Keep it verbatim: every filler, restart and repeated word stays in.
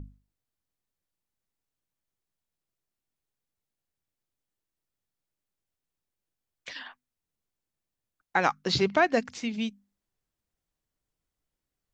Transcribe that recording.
Alors, j'ai pas d'activité.